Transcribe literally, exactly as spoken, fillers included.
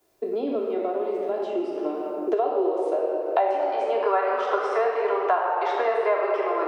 Дней во мне боролись два чувства, два голоса. Один из них говорил, что все это ерунда, и что я зря выкинула